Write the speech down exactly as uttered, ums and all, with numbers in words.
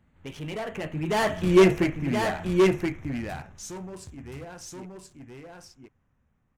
de generar creatividad y efectividad y efectividad. Somos ideas, somos ideas y